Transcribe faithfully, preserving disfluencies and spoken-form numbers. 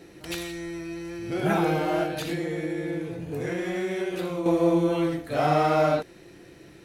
Radhe